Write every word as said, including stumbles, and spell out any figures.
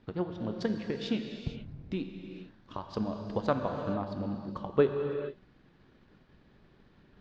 可叫什么正确性？第好什么妥善保存啊，什么拷贝。